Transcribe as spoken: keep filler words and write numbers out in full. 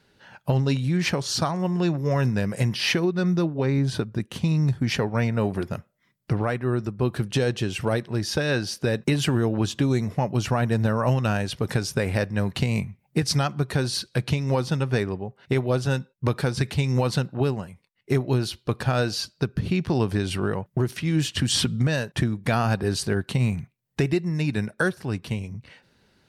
Only you shall solemnly warn them and show them the ways of the king who shall reign over them. The writer of the book of Judges rightly says that Israel was doing what was right in their own eyes because they had no king. It's not because a king wasn't available. It wasn't because a king wasn't willing. It was because the people of Israel refused to submit to God as their king. They didn't need an earthly king.